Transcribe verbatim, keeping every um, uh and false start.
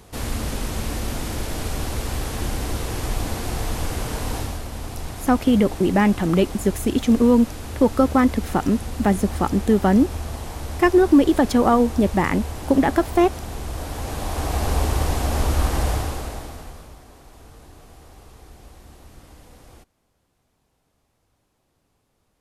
Sau khi được Ủy ban thẩm định dược sĩ Trung ương thuộc Cơ quan Thực phẩm và Dược phẩm tư vấn, các nước Mỹ và châu Âu, Nhật Bản cũng đã cấp phép.